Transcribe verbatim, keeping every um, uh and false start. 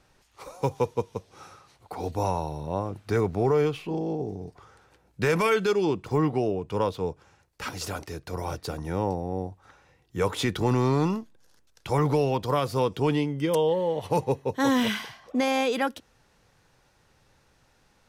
거봐, 내가 뭐라 했어. 내 말대로 돌고 돌아서 당신한테 돌아왔잖여. 역시 돈은 돌고 돌아서 돈인겨. 아, 네, 이렇게